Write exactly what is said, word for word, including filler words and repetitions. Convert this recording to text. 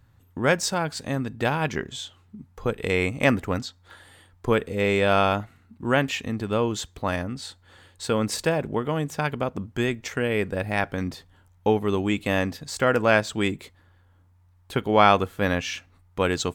Red Sox and the Dodgers put a, and the Twins, put a uh, wrench into those plans. So instead, we're going to talk about the big trade that happened over the weekend. Started last week, took a while to finish, but is